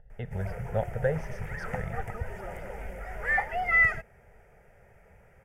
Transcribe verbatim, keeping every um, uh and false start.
It was not the basis of his creed.